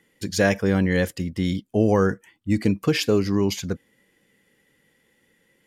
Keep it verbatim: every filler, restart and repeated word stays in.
exactly on your F D D, or you can push those rules to the